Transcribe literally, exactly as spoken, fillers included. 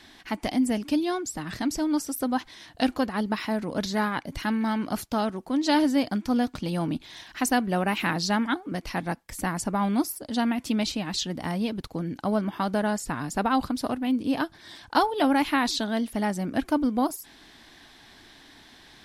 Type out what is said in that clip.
حتى انزل كل يوم الساعة خمسة ونص الصبح، اركض على البحر وارجع اتحمم افطر وكون جاهزة انطلق ليومي. حسب لو رايحة على الجامعة بتحرك الساعة سبعة ونص، جامعتي ماشي عشر دقايق، بتكون أول محاضرة الساعة سبعة وخمسة وأربعين دقيقة. أو لو رايحة على الشغل فلازم اركب الباص